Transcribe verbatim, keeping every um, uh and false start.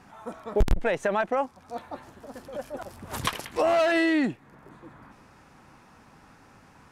What do you play, semi-pro? Oi!